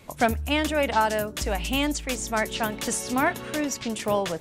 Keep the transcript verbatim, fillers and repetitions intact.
From Android Auto to a hands-free smart trunk to smart cruise control with